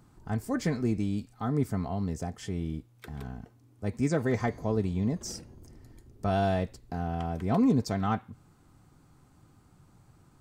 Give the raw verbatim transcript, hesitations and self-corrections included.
Unfortunately, the army from Ulm is actually... Uh, like, these are very high-quality units. But uh, the Ulm units are not